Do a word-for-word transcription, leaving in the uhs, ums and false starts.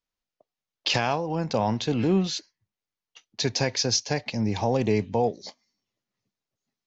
Cal went on to lose to Texas Tech in the Holiday Bowl.